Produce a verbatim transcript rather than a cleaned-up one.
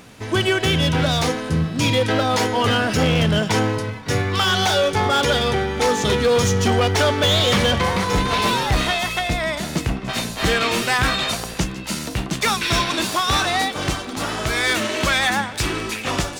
When you needed love, needed love on her hand, my love, my love was yours to a command. Hey, hey, get on down, come on and party. Well, well,